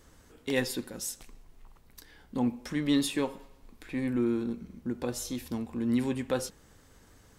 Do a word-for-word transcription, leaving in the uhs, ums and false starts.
et elle se casse. Donc plus bien sûr, plus le, le passif, donc le niveau du passif